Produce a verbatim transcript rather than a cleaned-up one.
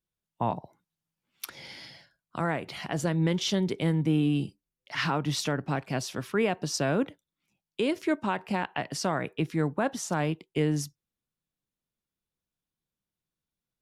all. All right. As I mentioned in the How to Start a Podcast for Free episode, if your podcast, uh, sorry, if your website is